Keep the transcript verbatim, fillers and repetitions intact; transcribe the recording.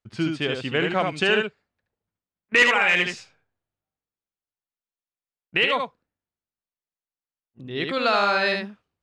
Tid til at sige velkommen til Nikolaj Wallis. Nico? Nikolaj?